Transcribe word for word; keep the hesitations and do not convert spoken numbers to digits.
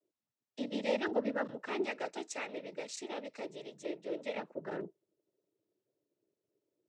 ibi rero ngo biba mu kanya gato cyane bigashira bikagira igihe byongera kugaruka